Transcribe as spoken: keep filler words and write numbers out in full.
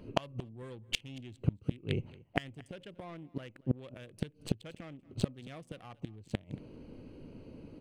of the world changes completely. And to touch upon like uh, to, to touch on something else that Opti was saying,